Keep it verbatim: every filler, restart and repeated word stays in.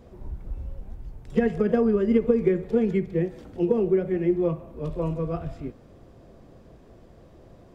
Judge Badawi waziri kwa ige kwa Egypt, ongo ngula pia naimbo wa kwa mpaba Asia.